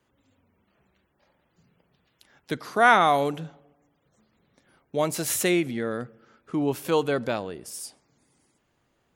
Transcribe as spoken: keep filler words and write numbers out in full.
The crowd wants a Savior who will fill their bellies.